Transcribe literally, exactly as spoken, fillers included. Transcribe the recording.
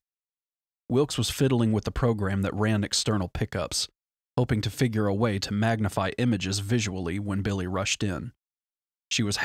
Wilkes was fiddling with the program that ran external pickups, hoping to figure a way to magnify images visually when Billy rushed in. She was